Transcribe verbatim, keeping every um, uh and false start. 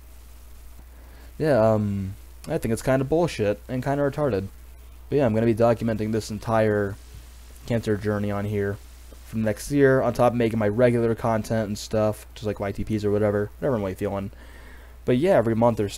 Yeah, um, I think it's kind of bullshit and kind of retarded. But yeah, I'm going to be documenting this entire cancer journey on here for next year, on top of making my regular content and stuff, just like Y T Ps or whatever, whatever I'm really feeling. But yeah, every month or